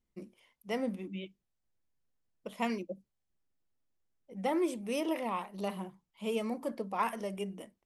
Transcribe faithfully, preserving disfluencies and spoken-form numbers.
ده مش بي- بيفهمني بس، ده مش بيلغي عقلها، هي ممكن تبقى عاقلة جدا،